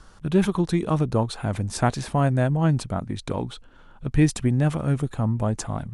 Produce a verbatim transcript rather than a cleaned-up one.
The difficulty other dogs have in satisfying their minds about these dogs appears to be never overcome by time.